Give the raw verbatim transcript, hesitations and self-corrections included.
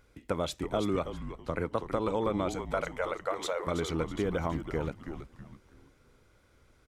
riittävästi älyä tarjota tälle olennaisen tärkeälle kansainväliselle tiedehankkeelle.